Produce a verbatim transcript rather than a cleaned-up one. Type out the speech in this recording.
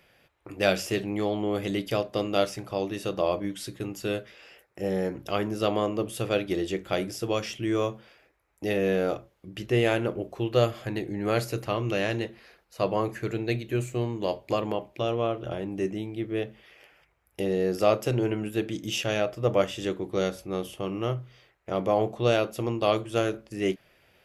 Derslerin yoğunluğu, hele ki alttan dersin kaldıysa daha büyük sıkıntı. Ee, aynı zamanda bu sefer gelecek kaygısı başlıyor. Ee, bir de yani okulda hani üniversite tamam da yani sabahın köründe gidiyorsun. Laplar maplar var. Aynı dediğin gibi. Ee, zaten önümüzde bir iş hayatı da başlayacak okul hayatından sonra. Ya ben okul hayatımın daha güzel, zevkli